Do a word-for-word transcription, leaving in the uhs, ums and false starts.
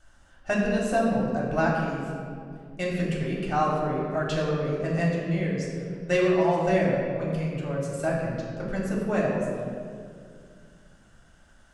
had been assembled at Blackheath. Infantry, cavalry, artillery, and engineers, they were all there when King George the Second, the Prince of Wales,